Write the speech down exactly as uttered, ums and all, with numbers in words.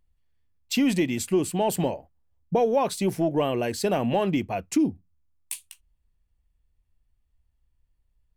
Tuesday dey slow small small, but work still full ground like say na Monday part two.